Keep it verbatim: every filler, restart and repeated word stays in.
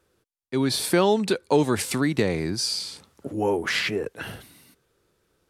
It was filmed over three days. Whoa, shit.